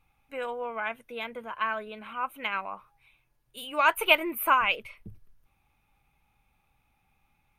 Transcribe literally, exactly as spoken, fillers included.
Bill will arrive at the end of the alley in half an hour. You ought to get inside.